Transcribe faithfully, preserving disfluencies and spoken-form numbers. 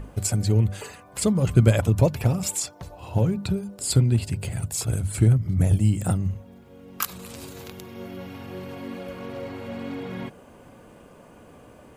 Rezension, zum Beispiel bei Apple Podcasts. Heute zünde ich die Kerze für Melli an.